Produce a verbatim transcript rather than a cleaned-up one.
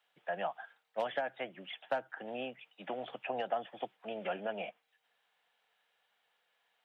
있다며 러시아 제육십사 근위기동소총여단 소속 군인 열 명에